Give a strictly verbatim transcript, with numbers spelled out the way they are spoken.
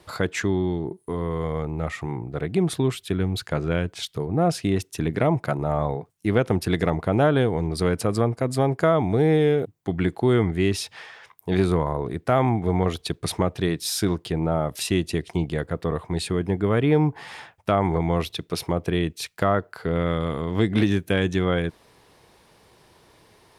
Хочу э, нашим дорогим слушателям сказать, что у нас есть телеграм-канал. И в этом телеграм-канале, он называется «От звонка от звонка», мы публикуем весь визуал. И там вы можете посмотреть ссылки на все те книги, о которых мы сегодня говорим. Там вы можете посмотреть, как э, выглядит и одевает